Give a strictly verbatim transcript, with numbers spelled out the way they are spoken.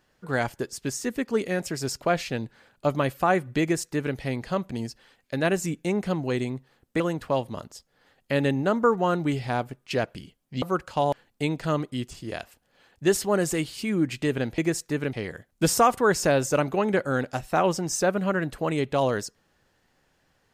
graph that specifically answers this question of my five biggest dividend-paying companies, and that is the income weighting trailing twelve months. And in number one, we have J E P I, the covered call income E T F. This one is a huge dividend, biggest dividend payer. The software says that I'm going to earn one thousand seven hundred twenty-eight dollars